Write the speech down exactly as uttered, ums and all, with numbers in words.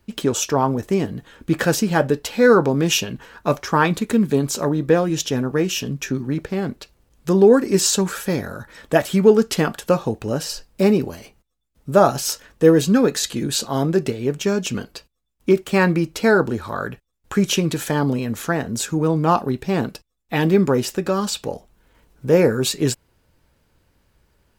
Ezekiel strong within because he had the terrible mission of trying to convince a rebellious generation to repent. The Lord is so fair that he will attempt the hopeless anyway. Thus, there is no excuse on the day of judgment. It can be terribly hard preaching to family and friends who will not repent and embrace the gospel. Theirs is